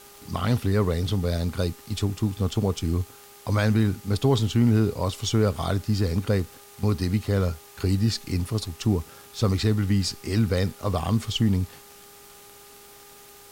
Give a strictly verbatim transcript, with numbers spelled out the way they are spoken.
mange flere ransomware-angreb i to tusind og toogtyve, og man vil med stor sandsynlighed også forsøge at rette disse angreb mod det, vi kalder kritisk infrastruktur, som eksempelvis el, vand og varmeforsyning.